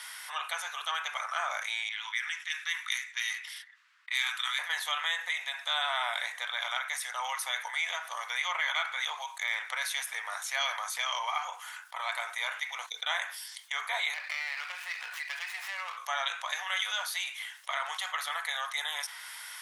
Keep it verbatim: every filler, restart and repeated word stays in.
no alcanza absolutamente para nada, y el gobierno intenta, este, eh, a través mensualmente, intenta este, regalar que si una bolsa de comida. Cuando te digo regalar, te digo porque el precio es demasiado, demasiado bajo para la cantidad de artículos que trae. Y ok, eh, no te, si te soy sincero, para, es una ayuda, sí, para muchas personas que no tienen